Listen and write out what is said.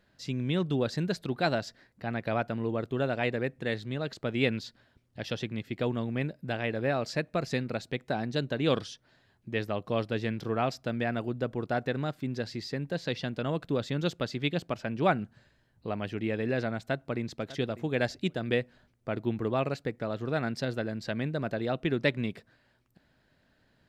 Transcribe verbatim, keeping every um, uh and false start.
cinc mil dues-centes trucades, que han acabat amb l'obertura de gairebé tres mil expedients. Això significa un augment de gairebé el set per cent respecte a anys anteriors. Des del cos d'agents rurals també han hagut de portar a terme fins a sis-centes seixanta-nou actuacions específiques per Sant Joan. La majoria d'elles han estat per inspecció de fogueres i també per comprovar el respecte a les ordenances de llançament de material pirotècnic.